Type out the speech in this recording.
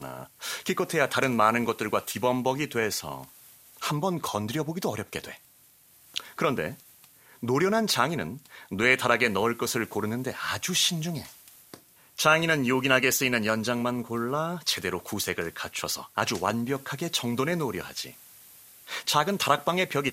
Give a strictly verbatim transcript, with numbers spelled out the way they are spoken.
기껏해야 다른 많은 것들과 뒤범벅이 돼서 한번 건드려보기도 어렵게 돼. 그런데 노련한 장인은 뇌 다락에 넣을 것을 고르는데 아주 신중해. 장인은 요긴하게 쓰이는 연장만 골라 제대로 구색을 갖춰서 아주 완벽하게 정돈해 놓으려 하지. 작은 다락방의 벽이